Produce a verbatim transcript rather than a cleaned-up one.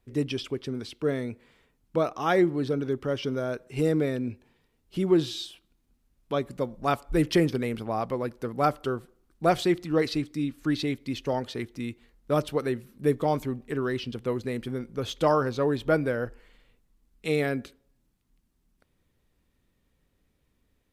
did just switch him in the spring. But I was under the impression that him and he was like the left, they've changed the names a lot, but like the left or left safety, right safety, free safety, strong safety. That's what they've, they've gone through iterations of those names. And then the star has always been there. And